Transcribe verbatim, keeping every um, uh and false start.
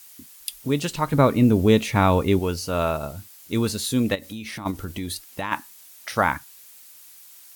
we just talked about in The Witch how it was uh, it was assumed that Esham produced that track.